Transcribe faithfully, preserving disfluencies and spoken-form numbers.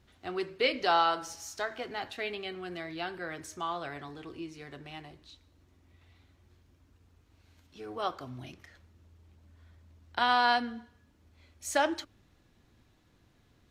And with big dogs, start getting that training in when they're younger and smaller and a little easier to manage. You're welcome, Wink. Um, some